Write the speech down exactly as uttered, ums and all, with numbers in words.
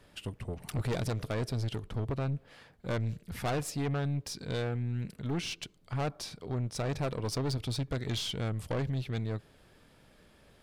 Oktober. Okay, also am dreiundzwanzigsten Oktober dann. Ähm, falls jemand ähm, Lust hat und Zeit hat oder sowieso auf der Südberg ist, ähm, freue ich mich, wenn ihr